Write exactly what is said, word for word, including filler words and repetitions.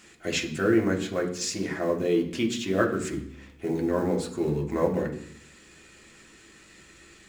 I should very much like to see how they teach geography in the normal school of Melbourne.